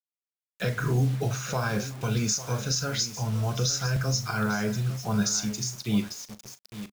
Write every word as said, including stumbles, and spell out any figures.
A group of five police officers on motorcycles are riding on a city street.